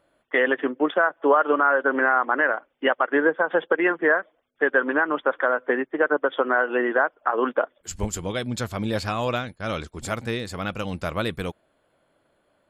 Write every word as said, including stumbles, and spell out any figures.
que les impulsa a actuar de una determinada manera. Y a partir de esas experiencias se determinan nuestras características de personalidad adultas. Supongo, supongo que hay muchas familias ahora, claro, al escucharte se van a preguntar, vale, pero